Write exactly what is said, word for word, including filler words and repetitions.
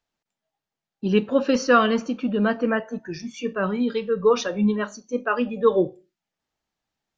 Il est professeur à l'Institut de mathématiques Jussieu-Paris, rive gauche à l'Université Paris Diderot.